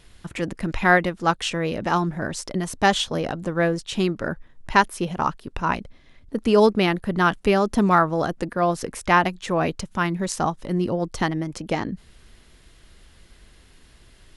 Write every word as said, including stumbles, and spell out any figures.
After the comparative luxury of Elmhurst, and especially of the rose chamber Patsy had occupied, that the old man could not fail to marvel at the girl's ecstatic joy to find herself in the old tenement again.